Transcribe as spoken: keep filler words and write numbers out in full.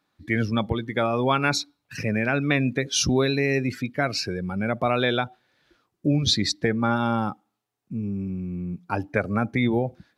tienes una política de aduanas, generalmente suele edificarse de manera paralela un sistema mmm, alternativo